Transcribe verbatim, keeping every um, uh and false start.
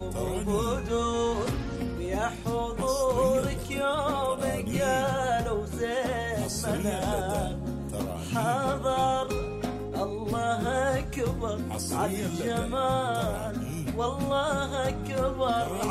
وجود يا حضورك يوم قالوا زمنا حضر الله أكبر عالجمال والله أكبر.